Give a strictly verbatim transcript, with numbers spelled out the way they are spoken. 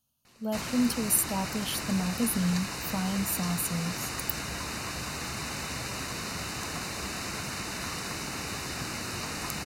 led him to establish the magazine Flying Saucers.